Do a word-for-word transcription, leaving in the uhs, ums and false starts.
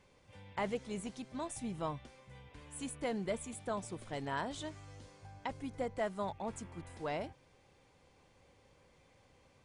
avec les équipements suivants. Système d'assistance au freinage, appuie-tête avant anti-coup de fouet,